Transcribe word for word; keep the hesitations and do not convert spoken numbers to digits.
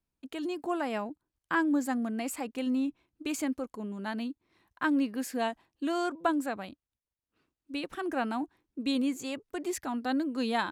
साइकेलनि गलायाव आं मोजां मोन्नाय साइकेलनि बेसेनफोरखौ नुनानै आंनि गोसोआ लोरबां जाबाय। बे फानग्रानाव बेनि जेबो डिसकाउन्टआनो गैया।